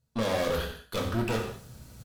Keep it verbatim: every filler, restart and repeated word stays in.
اور کمپیوٹر